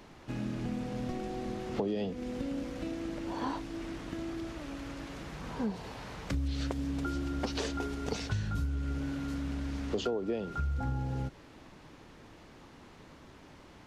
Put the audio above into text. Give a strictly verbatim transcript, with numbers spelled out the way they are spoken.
我愿意。我说我愿意。